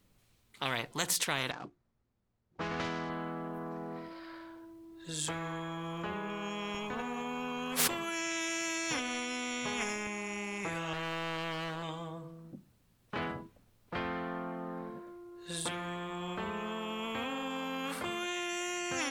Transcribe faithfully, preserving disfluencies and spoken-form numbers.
All right, let's try it out.